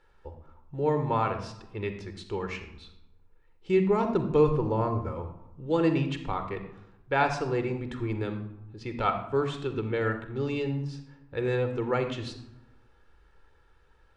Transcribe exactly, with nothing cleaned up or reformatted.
more modest in its extortions. He had brought them both along, though, one in each pocket, vacillating between them as he thought first of the Merrick millions and then of the righteous